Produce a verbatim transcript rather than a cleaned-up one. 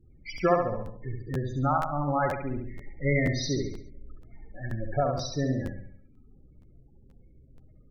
struggle is not unlike the A N C and the Palestinian